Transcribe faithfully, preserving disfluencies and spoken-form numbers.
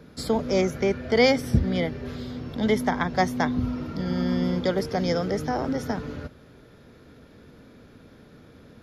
Eso es de tres. Miren, ¿dónde está? Acá está. Mm, yo lo escaneé. ¿Dónde está? ¿Dónde está?